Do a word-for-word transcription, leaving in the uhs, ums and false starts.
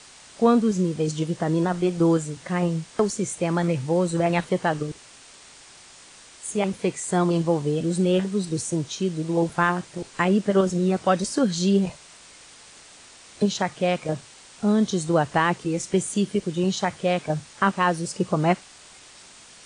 Quando os níveis de vitamina B doze caem, o sistema nervoso é afetado. Se a infecção envolver os nervos do sentido do olfato, a hiperosmia pode surgir. Enxaqueca. Antes do ataque específico de enxaqueca, há casos que começam